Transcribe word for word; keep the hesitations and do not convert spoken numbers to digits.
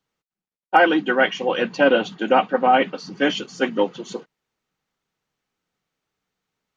Highly directional antennas do not provide a sufficient signal to support.